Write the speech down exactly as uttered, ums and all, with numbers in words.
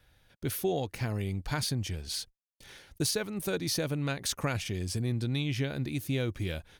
before carrying passengers. The seven thirty-seven MAX crashes in Indonesia and Ethiopia